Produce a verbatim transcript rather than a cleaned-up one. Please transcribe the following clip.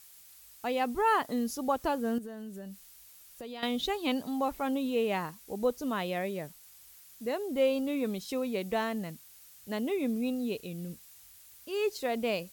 Oyabra nsu bota zenzenzen. Sa yanhwe hen mbofra no ye ya, wobotum ayeryer. Dem day no yumhyew ye danan, na no yumwin ye enum. Each day,